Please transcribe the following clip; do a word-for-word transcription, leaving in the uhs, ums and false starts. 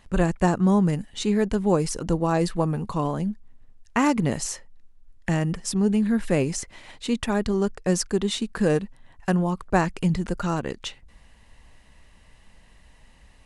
But at that moment she heard the voice of the wise woman calling, "Agnes!" And, smoothing her face, she tried to look as good as she could and walked back into the cottage.